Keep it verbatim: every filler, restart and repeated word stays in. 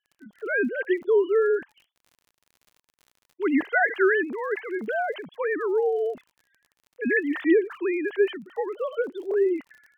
Getting colder. When you factor in Nora coming back and playing a role, and then you see a clean, efficient performance offensively,